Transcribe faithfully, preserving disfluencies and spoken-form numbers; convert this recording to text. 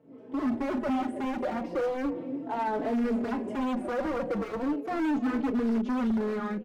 His birthday next week, actually, um, and he's back two weeks later with the baby. Farmers Market Manager in New York.